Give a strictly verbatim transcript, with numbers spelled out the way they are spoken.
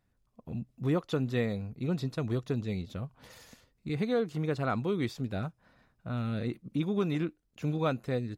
어, 무역 전쟁, 이건 진짜 무역 전쟁이죠. 이게 해결 기미가 잘 안 보이고 있습니다. 어, 미국은 일, 중국한테 이제